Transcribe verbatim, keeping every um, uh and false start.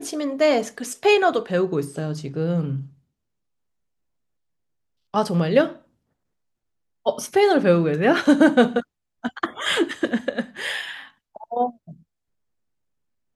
취미인데 그 스페인어도 배우고 있어요, 지금. 아, 정말요? 어, 스페인어를 배우고 계세요? 어,